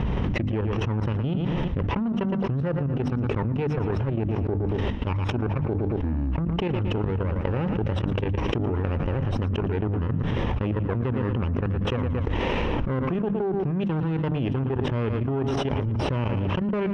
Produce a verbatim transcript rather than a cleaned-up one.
드디어 그 정상이 판문점 군사분계선 경계석을 사이에 두고 야수를 하고 함께 남쪽으로 내려왔다가 또 다시 이렇게 북쪽으로 올라갔다가 다시 남쪽으로 내려오는 이런 명대면을 만들어냈죠. 어, 그리고 또 북미 정상회담이 예정대로 잘 이루어지지 않자 한 달